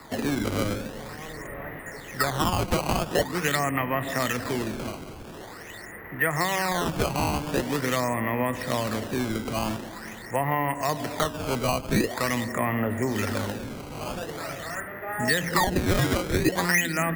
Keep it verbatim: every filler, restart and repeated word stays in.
जहाँ जहाँ से गुजरा नवासा रसूल का, जहाँ जहाँ से गुजरा नवासा रसूल का, वहाँ अब तक खुदाते करम का नज़ूल है। जिसको